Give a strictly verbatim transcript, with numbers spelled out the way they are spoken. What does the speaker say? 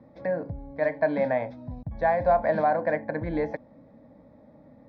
character लेना है, चाहे तो आप एल्वारो कैरेक्टर भी ले सकते